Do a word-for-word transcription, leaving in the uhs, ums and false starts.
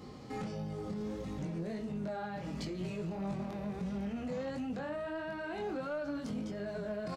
Goodbye to you, goodbye, Rosita.